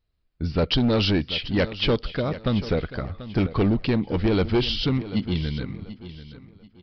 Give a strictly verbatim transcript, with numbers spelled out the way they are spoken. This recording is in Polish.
Zaczyna żyć jak ciotka tancerka, tylko lukiem o wiele wyższym i innym.